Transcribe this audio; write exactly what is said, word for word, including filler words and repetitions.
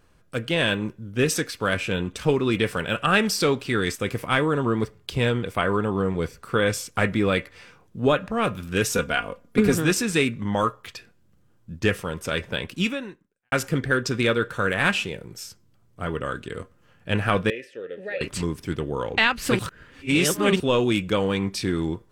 Again, this expression, totally different. And I'm so curious, like if I were in a room with Kim, if I were in a room with Chris, I'd be like, what brought this about? Because mm-hmm. this is a marked difference, I think, even as compared to the other Kardashians, I would argue, and how they sort of right. like move through the world. Absolutely. Like, is Khloe going to